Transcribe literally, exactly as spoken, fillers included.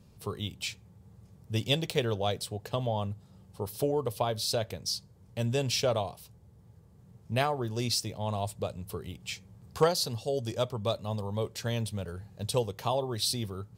for each. The indicator lights will come on for four to five seconds and then shut off. Now release the on-off button for each. Press and hold the upper button on the remote transmitter until the collar receiver